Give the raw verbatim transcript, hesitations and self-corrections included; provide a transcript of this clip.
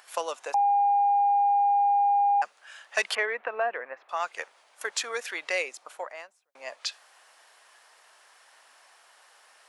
full of this had carried the letter in his pocket for two or three days before answering it.